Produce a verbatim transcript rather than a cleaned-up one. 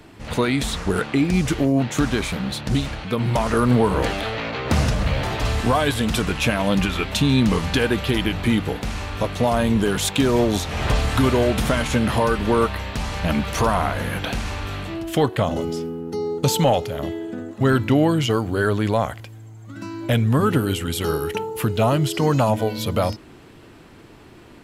place where age-old traditions meet the modern world. Rising to the challenge is a team of dedicated people, applying their skills, good old-fashioned hard work, and pride. Fort Collins, a small town where doors are rarely locked, and murder is reserved for dime store novels about